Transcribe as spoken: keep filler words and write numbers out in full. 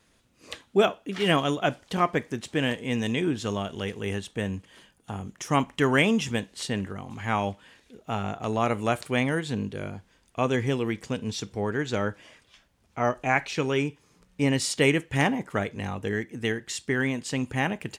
Well, you know, a, a topic that's been a, in the news a lot lately has been um, Trump derangement syndrome, how uh, a lot of left-wingers and uh, other Hillary Clinton supporters are are actually in a state of panic right now. They're they're experiencing panic attacks.